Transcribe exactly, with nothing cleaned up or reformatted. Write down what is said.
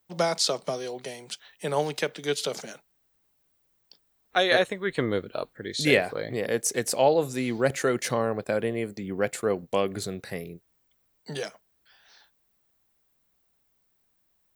the bad stuff about the old games and only kept the good stuff in. I, I think we can move it up pretty safely. Yeah, yeah, it's it's all of the retro charm without any of the retro bugs and pain. Yeah.